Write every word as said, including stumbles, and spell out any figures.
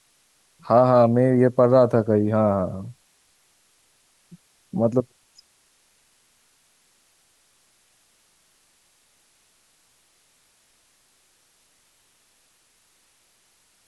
हाँ हाँ, मैं ये पढ़ रहा था कहीं, हाँ हाँ हाँ। मतलब